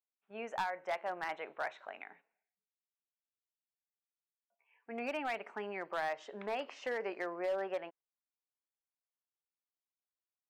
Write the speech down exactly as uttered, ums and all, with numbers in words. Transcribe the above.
use our Deco Magic brush cleaner. When you're getting ready to clean your brush, make sure that you're really getting